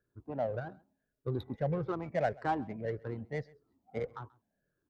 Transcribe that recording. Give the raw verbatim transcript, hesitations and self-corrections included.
Laura, donde escuchamos no solamente al alcalde y a diferentes eh,